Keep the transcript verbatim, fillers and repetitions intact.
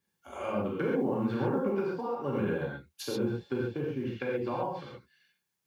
Uh, the big ones, and we're gonna put this slot limit in, so this this fishery stays awesome.